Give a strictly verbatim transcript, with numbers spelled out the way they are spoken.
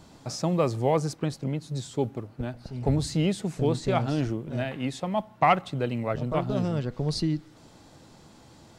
ação das vozes para instrumentos de sopro, né? Como se isso fosse arranjo, é. né? Isso é uma parte da linguagem é do arranjo. arranjo. É como se